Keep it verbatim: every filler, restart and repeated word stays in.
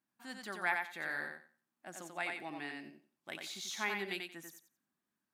the director as a white woman, like she's trying to make this